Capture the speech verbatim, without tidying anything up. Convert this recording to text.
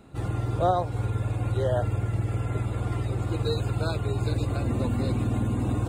Well, yeah. It's good days and bad days. Anytime it's okay.